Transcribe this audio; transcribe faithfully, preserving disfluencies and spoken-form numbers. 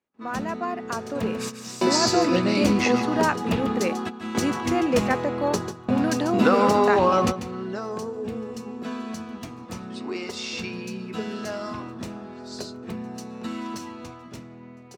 마라바르 아ᱛᱳᱨᱮ ᱱᱚᱣᱟ ᱫᱚ ᱢᱤᱫᱴᱮᱱ ᱚᱥᱩᱨᱟ ᱵᱤᱨᱩᱫᱽ ᱨᱮ ᱡᱤᱛᱠᱟᱹᱨ ᱞᱮᱠᱟᱛᱮᱠᱚ ᱩᱱᱩᱰᱷᱟᱹᱣ ᱦᱩᱭᱩᱜ ᱛᱟᱦᱮᱸᱫ।